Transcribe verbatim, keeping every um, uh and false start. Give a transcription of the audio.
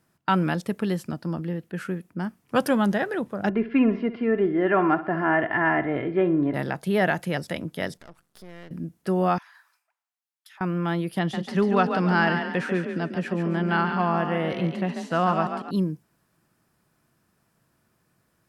anmält till polisen att de har blivit beskjutna. Vad tror man det beror på då? Ja, det finns ju teorier om att det här är gängrelaterat helt enkelt. Och då kan man ju kanske, kanske tro, tro att de här, här beskjutna personerna har intresse av att inte